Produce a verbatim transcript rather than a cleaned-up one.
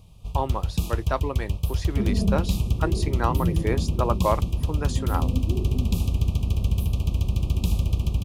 Homes veritablement possibilistes en signar el manifest de l'acord fundacional.